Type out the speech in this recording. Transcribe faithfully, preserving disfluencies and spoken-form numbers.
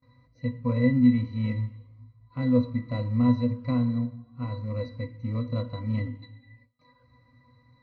se pueden dirigir al hospital más cercano a su respectivo tratamiento.